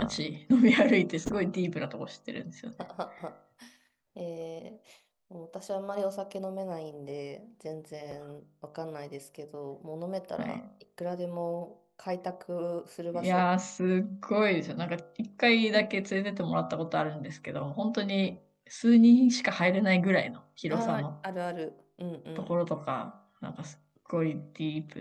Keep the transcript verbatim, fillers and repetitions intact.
街飲み歩いてすごいディープなとこ知ってるんですよね。えー、もう私はあんまりお酒飲めないんで全然わかんないですけど、もう飲めたらはいいくらでも開拓する場い所。やー、すっごいですよ。なんか一回だけ連れてってもらったことあるんですけど、本当に数人しか入れないぐらいの広さああ、のあるある。うんうとこん。ろとか、なんかすっごいディープ